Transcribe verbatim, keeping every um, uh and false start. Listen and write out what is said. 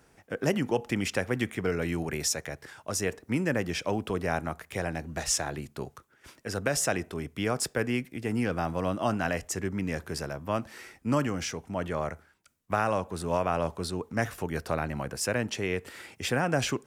Legyünk optimisták, vegyük ki belőle a jó részeket. Azért minden egyes autógyárnak kellenek beszállítók. Ez a beszállítói piac pedig ugye nyilvánvalóan annál egyszerűbb, minél közelebb van. Nagyon sok magyar vállalkozó, alvállalkozó meg fogja találni majd a szerencséjét, és ráadásul